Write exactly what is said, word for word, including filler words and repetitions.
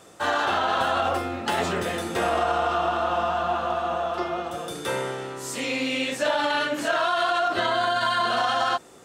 Measuring love, seasons of